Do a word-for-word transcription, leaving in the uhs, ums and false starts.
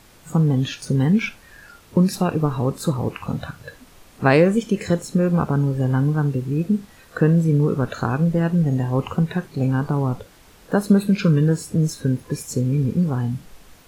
von Mensch zu Mensch, und zwar über Haut-zu-Haut-Kontakt. Weil sich die Kretzmilben aber nur sehr langsam bewegen, können sie nur übertragen werden, wenn der Hautkontakt länger dauert. Das müssen schon mindestens fünf bis zehn Minuten sein.